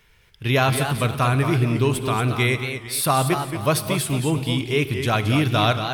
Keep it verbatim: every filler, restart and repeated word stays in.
ریاست برطانوی ہندوستان کے سابق وسطی صوبوں کی ایک جاگیردار